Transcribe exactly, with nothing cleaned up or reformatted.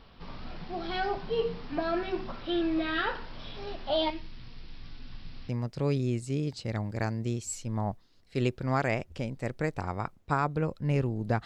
will help Mommy clean up and Troisi c'era un grandissimo Philippe Noiret che interpretava Pablo Neruda.